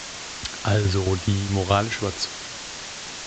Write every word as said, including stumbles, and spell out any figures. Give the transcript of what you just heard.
Also die moralische Überzeugung.